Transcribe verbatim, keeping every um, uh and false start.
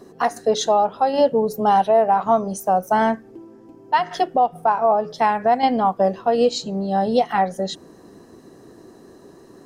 از فشارهای روزمره رها می‌سازند، بلکه با فعال کردن ناقل‌های شیمیایی ارزش